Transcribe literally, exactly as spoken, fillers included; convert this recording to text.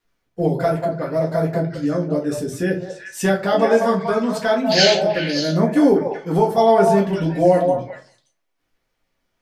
Pô, o cara, agora o cara é campeão do A D C C, você acaba levantando os caras em volta também, né? Não que o... Eu vou falar um exemplo do Gordon.